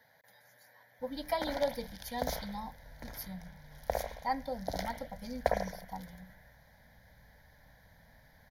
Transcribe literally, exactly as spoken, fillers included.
Publica libros de ficción y no ficción, tanto en formato papel como digital.